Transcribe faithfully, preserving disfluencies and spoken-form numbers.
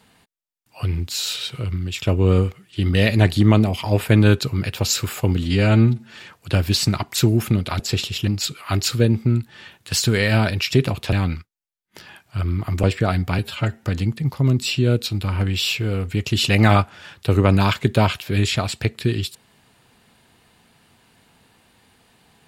Und ähm, ich glaube, je mehr Energie man auch aufwendet, um etwas zu formulieren oder Wissen abzurufen und tatsächlich anzuwenden, desto eher entsteht auch Lernen. Ähm, am Beispiel einen Beitrag bei LinkedIn kommentiert und da habe ich äh, wirklich länger darüber nachgedacht, welche Aspekte ich